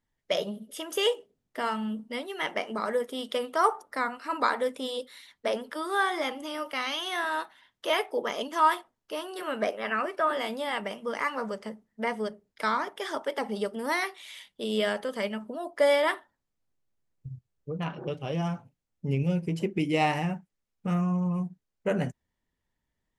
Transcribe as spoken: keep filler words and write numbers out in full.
bạn xem xét. Còn nếu như mà bạn bỏ được thì càng tốt, còn không bỏ được thì bạn cứ ờ, làm theo cái ờ, kế hoạch của bạn thôi. Cái nhưng mà bạn đã nói với tôi là như là bạn vừa ăn và vừa thật và vừa có kết hợp với tập thể dục nữa á, thì ờ, tôi thấy nó cũng ok đó. Với lại tôi thấy ờ, những ờ, cái chiếc pizza á, nó rất là